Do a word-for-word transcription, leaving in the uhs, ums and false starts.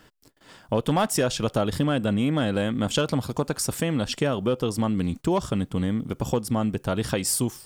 האוטומציה של התהליכים הידניים האלה מאפשרת למחלקות הכספים להשקיע הרבה יותר זמן בניתוח הנתונים ופחות זמן בתהליך האיסוף